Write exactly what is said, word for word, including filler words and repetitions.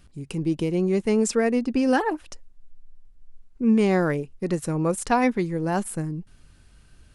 You can be getting your things ready to be left. Mary, it is almost time for your lesson.